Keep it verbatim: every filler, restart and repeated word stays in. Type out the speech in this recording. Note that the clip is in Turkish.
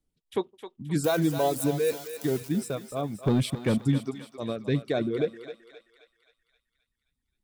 Çok çok güzel bir malzeme gördüysem, tamam mı? Konuşurken duydum falan, denk geldi öyle.